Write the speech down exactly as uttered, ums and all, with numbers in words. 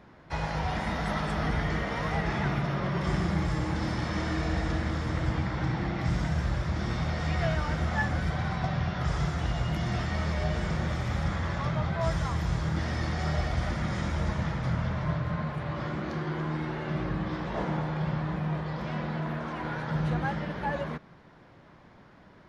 Kemerleri kaybettim.